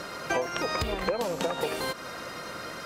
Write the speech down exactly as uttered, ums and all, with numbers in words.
어, 대박, 대박.